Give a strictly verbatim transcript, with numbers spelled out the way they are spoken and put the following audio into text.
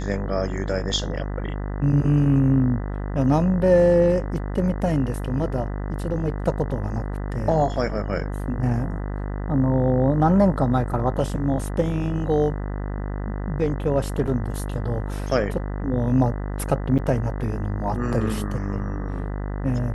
自然が雄大でしたね、やっぱり。うーん。いや、南米行ってみたいんですけど、まだ一度も行ったことがなくてでああ、はいはいはい。すね。あの、何年か前から私もスペイン語を勉強はしてるんですけど、はい。ちょっともう、まあ、使ってみたいなというのもあうーったりして、ん。えー